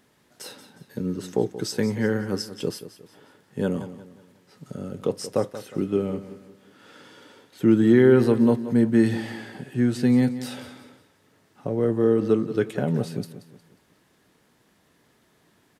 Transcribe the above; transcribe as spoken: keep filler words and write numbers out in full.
in this focusing here has just, you know, uh, got stuck through the through the years of not maybe using it. However, the the camera seems to